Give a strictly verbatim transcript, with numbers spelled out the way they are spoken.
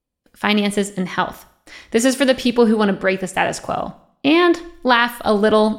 finances, and health. This is for the people who want to break the status quo and laugh a little